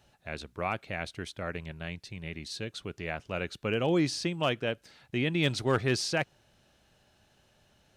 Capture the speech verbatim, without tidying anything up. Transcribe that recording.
as a broadcaster starting in nineteen eighty-six with the Athletics, but it always seemed like that the Indians were his second